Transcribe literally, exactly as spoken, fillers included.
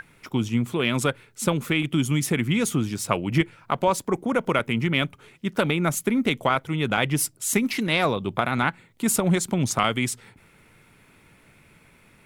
de influenza são feitos nos serviços de saúde após procura por atendimento e também nas trinta e quatro unidades Sentinela do Paraná, que são responsáveis